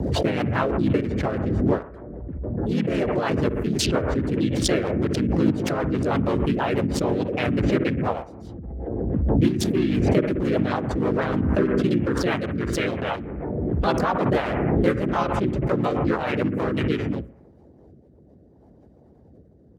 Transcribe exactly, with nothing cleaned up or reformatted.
and how eBay charges work. eBay applies a fee structure to each sale, which includes charges on both the item sold and the shipping costs. These fees typically amount to around thirteen percent of your sale value. On top of that, there's an option to promote your item for an additional